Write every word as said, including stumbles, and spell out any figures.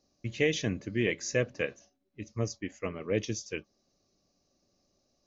Application to be accepted, it must be from a registered